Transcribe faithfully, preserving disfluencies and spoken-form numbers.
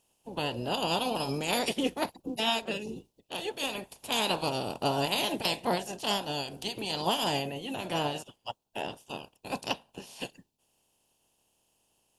But no, I don't want to marry you right now because you're being a kind of a, a handbag person trying to get me in line, and you know, guys, like that, so.